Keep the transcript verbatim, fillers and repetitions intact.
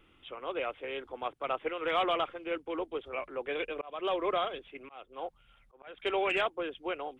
eso, ¿no? De hacer, como para hacer un regalo a la gente del pueblo, pues lo que es grabar la aurora, sin más, ¿no? Lo que pasa es que luego ya, pues bueno,